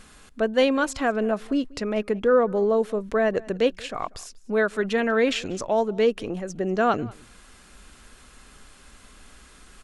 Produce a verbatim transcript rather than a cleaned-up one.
But they must have enough wheat to make a durable loaf of bread at the bake shops, where for generations all the baking has been done.